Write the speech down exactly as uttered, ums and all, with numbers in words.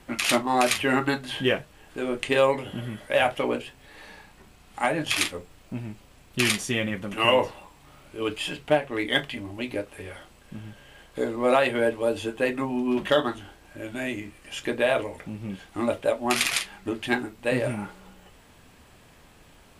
and some odd Germans yeah. that were killed mm-hmm. afterwards. I didn't see them. Mm-hmm. You didn't see any of them killed? No. It was just practically empty when we got there. Mm-hmm. And what I heard was that they knew we were coming, and they skedaddled mm-hmm. and left that one lieutenant there. Mm-hmm.